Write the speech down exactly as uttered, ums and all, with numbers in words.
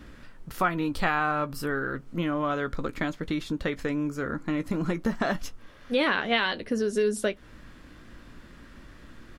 finding cabs or, you know, other public transportation type things or anything like that. Yeah, yeah, because it was, it was like